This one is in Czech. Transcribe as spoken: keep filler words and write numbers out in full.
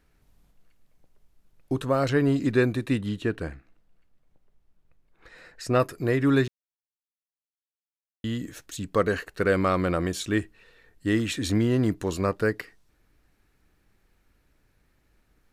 Utváření identity dítěte. Snad nejdůležitější v případech, které máme na mysli, je již zmíněný poznatek,